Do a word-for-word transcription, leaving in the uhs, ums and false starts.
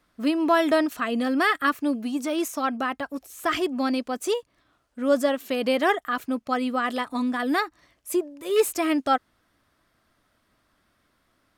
Wimbledon फाइनलमा आफ्नो विजयी सटबाट उत्साहित बनेपछि रोजर फेडेरर आफ्नो परिवारलाई अँगाल्न सिधै स्ट्यान्डतर्फ